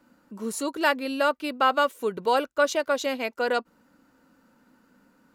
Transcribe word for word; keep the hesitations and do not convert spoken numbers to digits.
घुसूंक लागिल्लो की बाबा फुटबॉल कशें कशें हें करप